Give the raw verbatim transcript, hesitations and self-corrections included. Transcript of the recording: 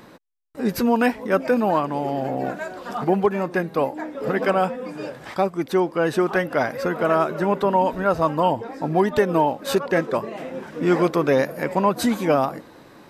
いつもねやってるのはあのぼんぼりのテント、それから各町会商店会、それから地元の皆さんの模擬店の出店ということで、この地域が